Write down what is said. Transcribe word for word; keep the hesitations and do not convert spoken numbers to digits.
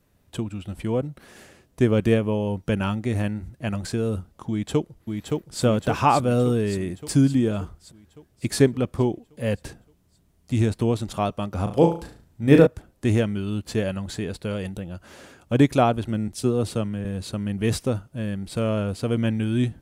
to tusind og fjorten. Det var der, hvor Bernanke han annoncerede Q E to. Så der har været øh, tidligere eksempler på, at de her store centralbanker har brugt netop det her møde til at annoncere større ændringer. Og det er klart, at hvis man sidder som, øh, som investor, øh, så, så vil man nødig